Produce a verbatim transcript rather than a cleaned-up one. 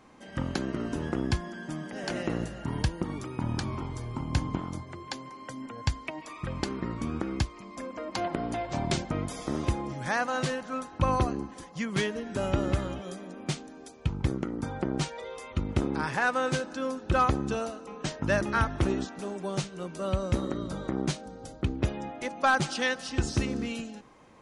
You have a little boy you really love. I have a little daughter that I place no one above. If by chance you see me